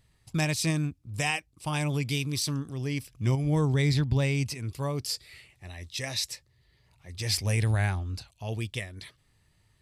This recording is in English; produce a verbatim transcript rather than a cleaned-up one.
medicine. That finally gave me some relief. No more razor blades in throats. And I just, I just laid around all weekend.